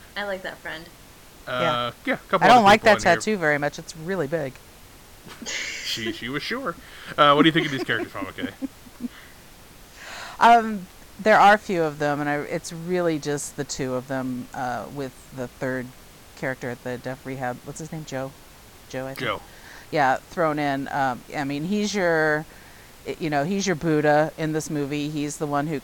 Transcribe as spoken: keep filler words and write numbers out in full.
I like that friend. Uh, yeah. yeah a couple I don't like that tattoo here. very much. It's really big. she she was sure. Uh, what do you think of these characters, Mama Kay? Um, there are a few of them, and I, it's really just the two of them. Uh, with the third character at the Def Rehab, what's his name? Joe. Joe. I think. Joe. Yeah, thrown in. Um, I mean, he's your, you know, he's your Buddha in this movie. He's the one who